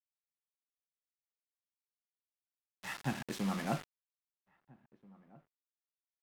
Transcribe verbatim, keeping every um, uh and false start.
¿Es una amenaza?